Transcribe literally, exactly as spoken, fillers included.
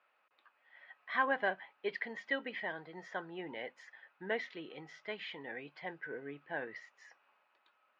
However, it can still be found in some units, mostly in stationary temporary posts.